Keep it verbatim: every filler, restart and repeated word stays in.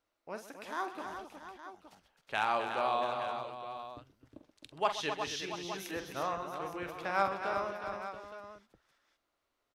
Where's the cow gone? Cow gone. Washing machine slipped on with cow gone.